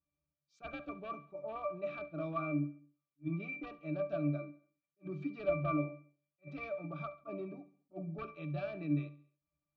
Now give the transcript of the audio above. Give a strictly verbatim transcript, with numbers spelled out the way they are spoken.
sagata gorko o nehat rawanu no jeyɗen e natal ngal e no fijira balo ete omo haɓɓani ndu ɓoggol e dande nde